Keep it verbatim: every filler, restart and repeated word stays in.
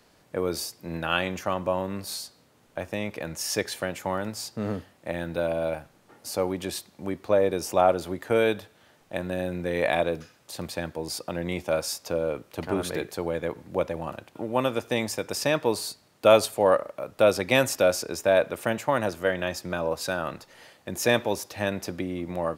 it was nine trombones, I think, and six French horns. Mm-hmm. And uh, so we just, we played as loud as we could, and then they added some samples underneath us to, to boost it to way they, what they wanted. One of the things that the samples does for uh, does against us is that the French horn has a very nice mellow sound, and samples tend to be more